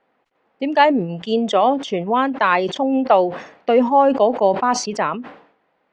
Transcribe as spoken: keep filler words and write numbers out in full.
點解唔見咗荃灣大涌道對開嗰個巴士站